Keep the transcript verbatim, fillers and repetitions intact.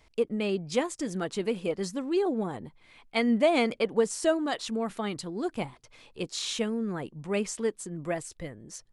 It made just as much of a hit as the real one. And then it was so much more fun to look at. It shone like bracelets and breastpins.